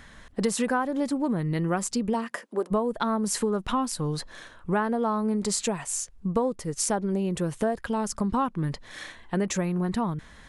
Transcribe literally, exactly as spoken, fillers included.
A disregarded little woman in rusty black, with both arms full of parcels, ran along in distress, bolted suddenly into a third-class compartment, and the train went on.